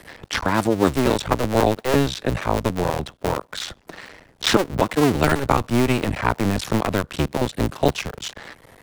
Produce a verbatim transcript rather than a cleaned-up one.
Travel reveals how the world is and how the world works. So what can we learn about beauty and happiness from other peoples and cultures?